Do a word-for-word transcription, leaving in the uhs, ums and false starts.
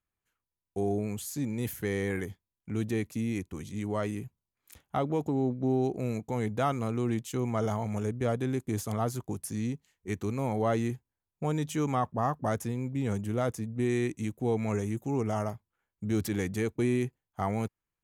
òun sì nífẹ̀ẹ́ rẹ̀ ló jẹ́ kí ètò yìí wáyé. A gbọ́ pé gbogbo nǹkan ìdáná lórí Chioma làwọn mọ̀lẹ́bí Adeleke san lásìkò tí ètò náà wáyé. Wọ́n ní Chioma pàápàá ti ń gbìyànjú láti gbé ikú ọmọ rẹ̀ yìí kúrò lára, bí ó tilẹ̀ jẹ́ pé àwọn